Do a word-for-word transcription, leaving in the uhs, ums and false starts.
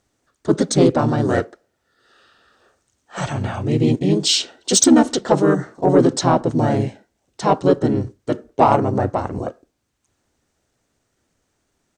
Put the tape on my lip. I don't know, maybe an inch, just enough to cover over the top of my top lip and the bottom of my bottom lip.